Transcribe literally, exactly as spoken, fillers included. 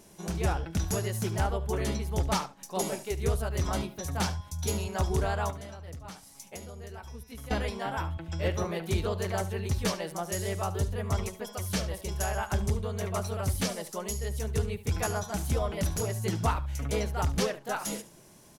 mundial fue designado por el mismo Bab como el que Dios ha de manifestar, quien inaugurará una era de paz en donde la justicia reinará, el prometido de las religiones, más elevado entre manifestaciones, quien traerá al mundo nuevas oraciones con la intención de unificar las naciones, pues el Bab es la puerta.